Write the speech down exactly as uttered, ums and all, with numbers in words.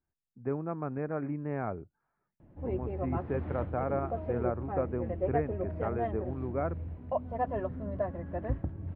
de una manera lineal, como si se tratara de la ruta de un tren que sale de un lugar.